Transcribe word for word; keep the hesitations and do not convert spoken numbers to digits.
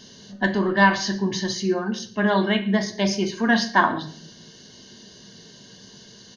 atorgar-se concessions per al reg d'espècies forestals